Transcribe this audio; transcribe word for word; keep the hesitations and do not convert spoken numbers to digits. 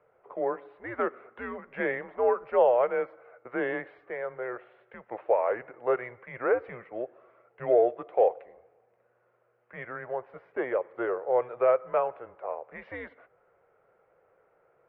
Of course, neither do James nor John, as they stand there stupefied, letting Peter, as usual, do all the talking. Peter, he wants to stay up there on that mountaintop. He sees